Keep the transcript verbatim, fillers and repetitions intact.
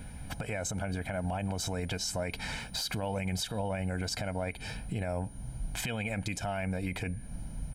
But yeah, sometimes you're kind of mindlessly just like scrolling and scrolling, or just kind of like, you know, feeling empty time that you could